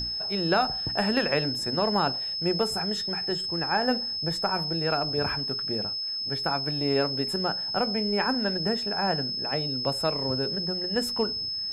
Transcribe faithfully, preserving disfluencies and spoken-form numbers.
الا اهل العلم سي نورمال، مي بصح مش محتاج تكون عالم باش تعرف باللي ربي رحمته كبيره، باش تعرف باللي ربي تسمى ربي النعم ما مدهاش العالم، العين البصر مدهم للناس كل.